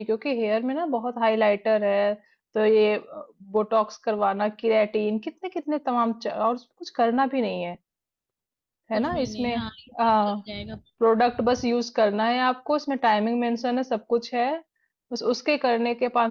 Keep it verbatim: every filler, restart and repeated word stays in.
क्योंकि हेयर में ना बहुत हाइलाइटर है, तो ये बोटॉक्स करवाना, केराटिन, कितने कितने तमाम च- और कुछ करना भी नहीं है, है कुछ ना भी नहीं, इसमें। हाँ इजी में लग जाएगा। प्रोडक्ट बस यूज करना है आपको, इसमें टाइमिंग मेंशन है, सब कुछ है, बस उसके करने के पाँच